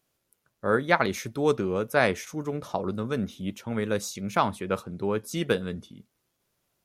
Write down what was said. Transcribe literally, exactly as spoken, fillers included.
而亚里士多德在书中讨论的问题成为了形上学的很多基本问题。